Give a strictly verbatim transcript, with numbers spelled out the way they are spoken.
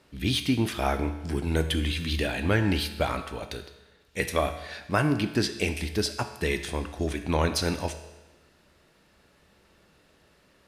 wichtigen Fragen wurden natürlich wieder einmal nicht beantwortet. Etwa, wann gibt es endlich das Update von Covid neunzehn auf